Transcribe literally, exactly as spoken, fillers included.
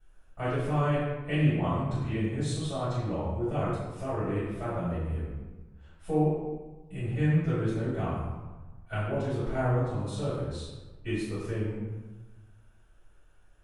I defy anyone to be in his society long without thoroughly fathoming him. For in him there is no guile, and what is apparent on the surface is the thing